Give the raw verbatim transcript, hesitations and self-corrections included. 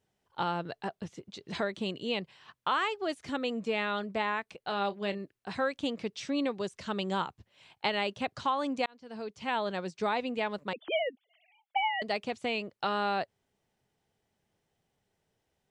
um, Hurricane Ian. I was coming down back uh, when Hurricane Katrina was coming up, and I kept calling down to the hotel, and I was driving down with my kids, and I kept saying, uh,